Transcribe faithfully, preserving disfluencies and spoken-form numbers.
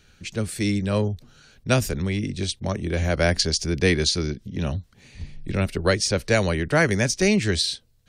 There's no fee, no nothing. We just want you to have access to the data so that, you know, you don't have to write stuff down while you're driving. That's dangerous.